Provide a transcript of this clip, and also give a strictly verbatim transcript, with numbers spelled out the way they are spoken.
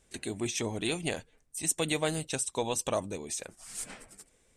таки вищого рівня, ці сподівання частково справдилися.